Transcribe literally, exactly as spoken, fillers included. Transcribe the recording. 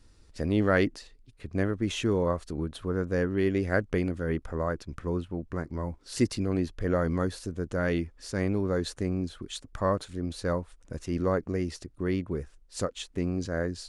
At any rate, he could never be sure afterwards whether there really had been a very polite and plausible Blackmore, sitting on his pillow most of the day, saying all those things which the part of himself that he liked least agreed with, such things as,